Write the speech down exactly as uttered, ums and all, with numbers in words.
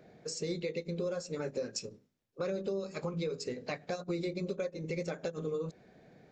সেই ডেটে কিন্তু ওরা সিনেমা দেখতে যাচ্ছে। এবারে হয়তো এখন কি হচ্ছে, একটা উইকে কিন্তু প্রায় তিন থেকে চারটা নতুন নতুন